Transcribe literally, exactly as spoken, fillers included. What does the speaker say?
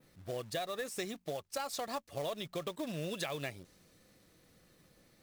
ବଜାରରେ ସେହି ପଚା ସଢ଼ା ଫଳ ନିକଟକୁ ମୁଁ ଯାଉନାହିଁ।